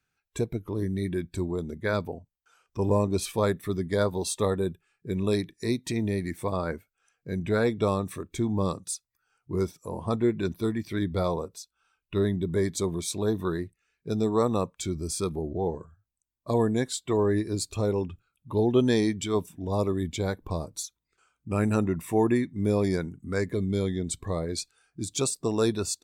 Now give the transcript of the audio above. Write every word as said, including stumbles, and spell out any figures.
typically needed to win the gavel. The longest fight for the gavel started in late eighteen eighty-five and dragged on for two months, with one hundred thirty-three ballots during debates over slavery in the run-up to the Civil War. Our next story is titled Golden Age of Lottery Jackpots. nine hundred forty million Mega Millions prize is just the latest